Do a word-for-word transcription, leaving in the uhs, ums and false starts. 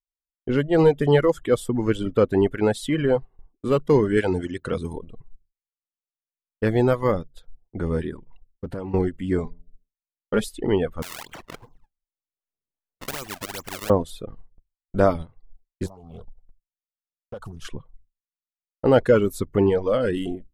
Ежедневные тренировки особого результата не приносили, зато уверенно вели к разводу. «Я виноват», — говорил, — «потому и пью. Прости меня, пожалуйста». Сразу тогда признался. Да, изменил. Так вышло. Она, кажется, поняла и